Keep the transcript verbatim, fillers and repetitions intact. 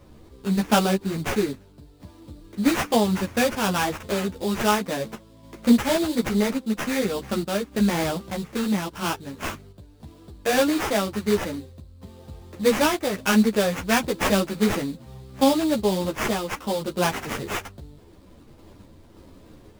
in the fallopian tube. This forms a fertilized egg or zygote, containing the genetic material from both the male and female partners. Early cell division. The zygote undergoes rapid cell division, forming a ball of cells called a blastocyst.